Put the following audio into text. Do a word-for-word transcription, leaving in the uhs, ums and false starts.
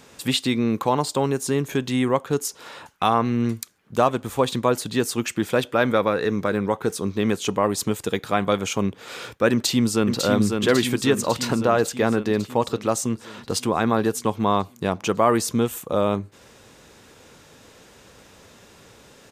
wichtigen Cornerstone jetzt sehen für die Rockets. Ähm, David, bevor ich den Ball zu dir zurückspiele, vielleicht bleiben wir aber eben bei den Rockets und nehmen jetzt Jabari Smith direkt rein, weil wir schon bei dem Team sind. Team ähm, sind Jerry, ich würde dir jetzt auch Team dann sind, da jetzt Team gerne sind, den Team Vortritt sind, lassen, dass du einmal jetzt nochmal, ja, Jabari Smith, äh,